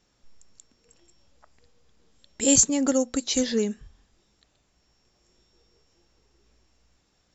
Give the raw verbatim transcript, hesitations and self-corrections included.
песни группы чижи